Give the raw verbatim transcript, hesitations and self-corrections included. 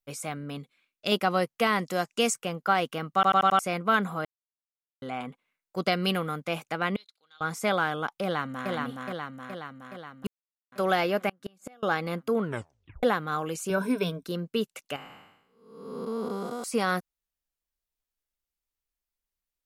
semmin, eikä voi kääntyä kesken kaiken palaaseen vanhoilleen, kuten minun on tehtävä nyt, kun alan selailla elämää, elämää, elämää, elämää, elämää. Tulee jotenkin sellainen tunne, elämä olisi jo hyvinkin pitkä.